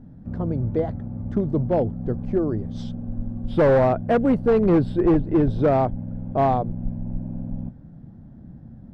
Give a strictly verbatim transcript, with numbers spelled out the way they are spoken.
coming back to the boat. They're curious. So uh, everything is is is uh, uh,